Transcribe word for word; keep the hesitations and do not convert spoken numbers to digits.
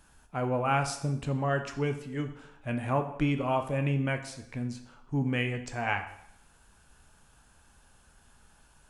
I will ask them to march with you and help beat off any Mexicans who may attack.